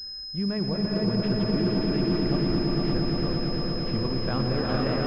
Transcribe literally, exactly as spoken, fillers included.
You may wait for when such beautiful things come from the ship. She will be found there today.